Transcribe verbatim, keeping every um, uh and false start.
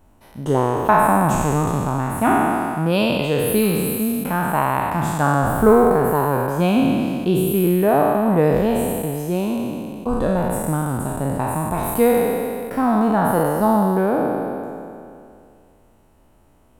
de la façon de trouver l'information, mais je sais aussi quand, ça, quand je suis dans mon flow, quand ça va bien, et c'est là où le reste vient automatiquement d'une certaine façon, parce que quand on est dans cette zone-là,